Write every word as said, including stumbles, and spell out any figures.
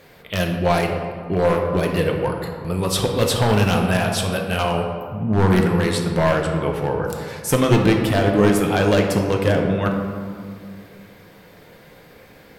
and why, or why did it work? And let's let's hone in on that so that now we're even raising the bar as we go forward. Some of the big categories that I like to look at when we're